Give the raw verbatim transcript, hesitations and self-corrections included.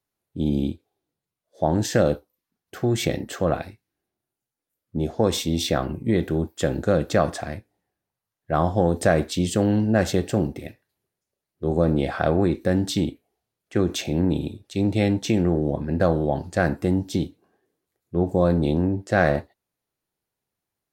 以黄色凸显出来。你或许想阅读整个教材，然后再集中那些重点。如果你还未登记，就请你今天进入我们的网站登记。如果您在